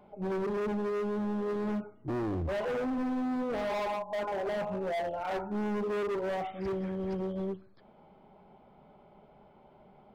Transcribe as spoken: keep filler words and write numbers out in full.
وإن ربك لهو العزيز الرحيم